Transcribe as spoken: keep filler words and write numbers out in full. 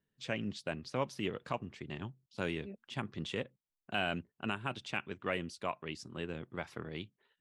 changed then? So obviously you're at Coventry now, so you're yeah. Championship. Um, and I had a chat with Graham Scott recently, the referee,